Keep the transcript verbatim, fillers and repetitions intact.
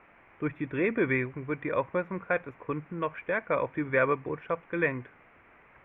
Durch die Drehbewegung wird die Aufmerksamkeit des Kunden noch stärker auf die Werbebotschaft gelenkt.